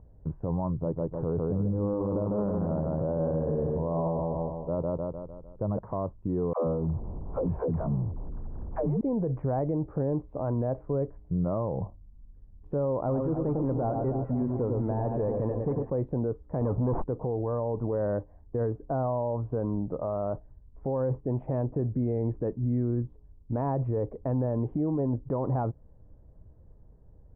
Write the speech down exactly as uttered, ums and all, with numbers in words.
if someone's like, like cursing you or whatever, and like, hey, well, that, that, that, that's gonna cost you a, a chicken. Have you seen The Dragon Prince on Netflix? No. So I was just thinking about its use of magic, and it takes place in this kind of mystical world where there's elves and uh, forest enchanted beings that use magic, and then humans don't have